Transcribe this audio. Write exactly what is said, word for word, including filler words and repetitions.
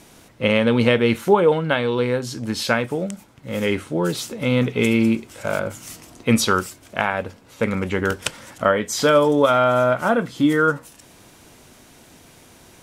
And then we have a foil Nylea's Disciple, and a forest, and a uh, insert ad thingamajigger. Alright, so uh, out of here,